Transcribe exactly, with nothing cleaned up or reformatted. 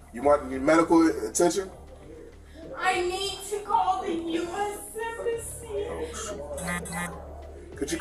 You want your medical attention? I need to call the U S Embassy. Oh, shoot. Could you